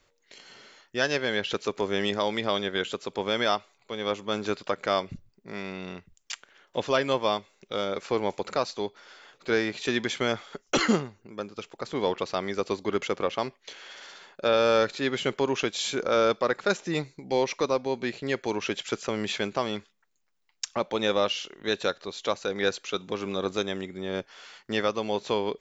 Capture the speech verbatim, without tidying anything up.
Ja nie wiem jeszcze, co powie Michał. Michał nie wie jeszcze, co powiem ja, ponieważ będzie to taka mm, offline'owa e, forma podcastu, której chcielibyśmy, będę też pokazywał czasami, za to z góry przepraszam, e, chcielibyśmy poruszyć e, parę kwestii, bo szkoda byłoby ich nie poruszyć przed samymi świętami, a ponieważ wiecie, jak to z czasem jest przed Bożym Narodzeniem, nigdy nie, nie wiadomo, co